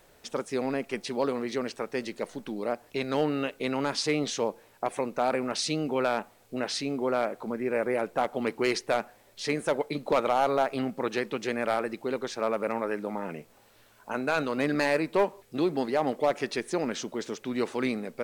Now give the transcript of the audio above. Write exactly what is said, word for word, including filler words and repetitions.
Che ci vuole una visione strategica futura e non, e non ha senso affrontare una singola, una singola come dire, realtà come questa senza inquadrarla in un progetto generale di quello che sarà la Verona del domani. Andando nel merito, noi muoviamo qualche eccezione su questo studio Folin.